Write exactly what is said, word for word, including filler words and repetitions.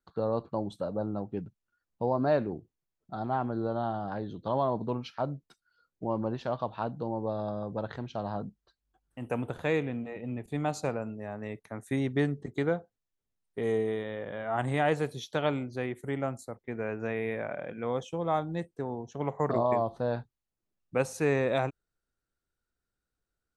اختياراتنا ومستقبلنا وكده. هو ماله، انا اعمل اللي انا عايزه طالما انا ما بضرش حد وماليش علاقه بحد وما ب- برخمش على حد. انت متخيل ان ان في مثلا، يعني كان في بنت كده، إيه، يعني هي عايزه تشتغل زي فريلانسر كده، زي اللي هو شغل على النت وشغل حر وكده. اه فاهم. بس اهلها